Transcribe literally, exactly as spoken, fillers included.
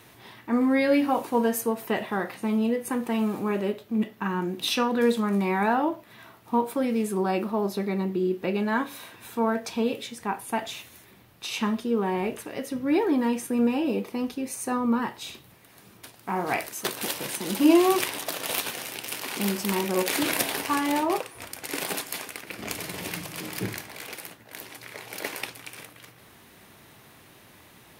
I'm really hopeful this will fit her because I needed something where the um, shoulders were narrow. Hopefully these leg holes are going to be big enough for Tate. She's got such chunky legs. It's really nicely made. Thank you so much. Alright, so put this in here, into my little piece pile.